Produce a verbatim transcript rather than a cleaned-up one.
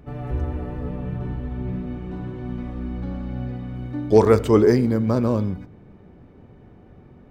قرة العین من آن